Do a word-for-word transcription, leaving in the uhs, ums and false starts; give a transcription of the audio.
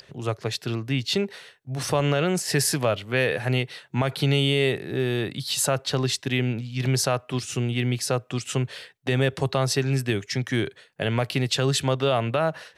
uzaklaştırıldığı için bu fanların sesi var ve hani makineyi iki saat çalıştırayım, yirmi saat dursun, yirmi iki saat dursun deme potansiyeliniz de yok. Çünkü hani makine çalışmadığı anda